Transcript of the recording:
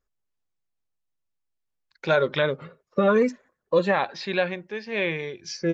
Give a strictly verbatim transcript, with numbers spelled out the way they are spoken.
Claro, claro. ¿Sabes? O sea, si la gente se, se